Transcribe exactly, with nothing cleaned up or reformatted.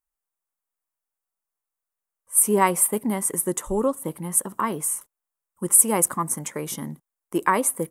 Sea ice thickness is the total thickness of ice. With sea ice concentration, the ice thickness